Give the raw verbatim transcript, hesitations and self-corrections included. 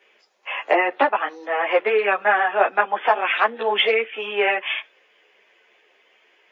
طبعا هذا ما ما مصرح عنه، جاء في